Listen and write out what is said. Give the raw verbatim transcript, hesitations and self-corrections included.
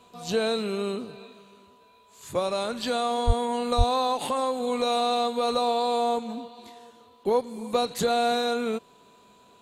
جل فرجا لا حول ولا قوة